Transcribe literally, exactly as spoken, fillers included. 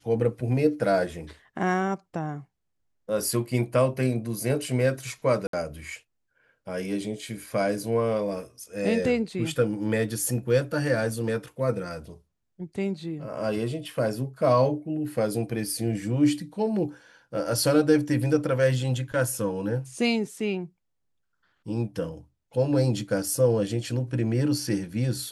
cobra por metragem. Ah, tá. Ah, seu quintal tem duzentos metros quadrados. Aí a gente faz uma, Eu é, entendi. custa média cinquenta reais o metro quadrado. Entendi. Aí a gente faz o cálculo, faz um precinho justo e como a a senhora deve ter vindo através de indicação, né? Sim, sim. Então, como é indicação, a gente no primeiro serviço